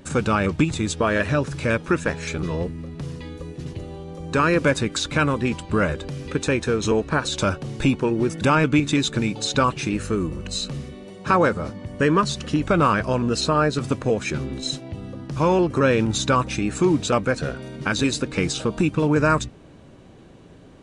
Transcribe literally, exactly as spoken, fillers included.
for diabetes by a healthcare professional. Diabetics cannot eat bread, potatoes or pasta. People with diabetes can eat starchy foods. However, they must keep an eye on the size of the portions. Whole grain starchy foods are better, as is the case for people without